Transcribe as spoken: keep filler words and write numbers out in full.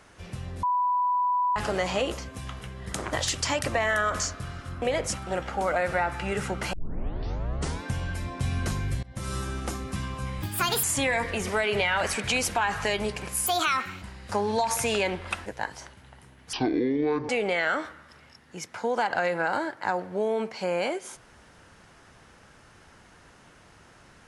Back on the heat. That should take about minutes. I'm going to pour it over our beautiful pan. So this syrup is ready now. It's reduced by a third and you can see how glossy and... Look at that. So all I do now is pour that over our warm pears.